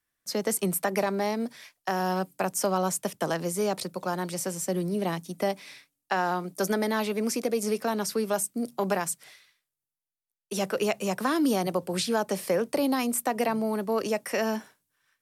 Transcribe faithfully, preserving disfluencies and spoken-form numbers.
Pracujete s Instagramem, pracovala jste v televizi a předpokládám, že se zase do ní vrátíte. To znamená, že vy musíte být zvyklá na svůj vlastní obraz. Jak, jak, jak vám je? Nebo používáte filtry na Instagramu? Nebo jak...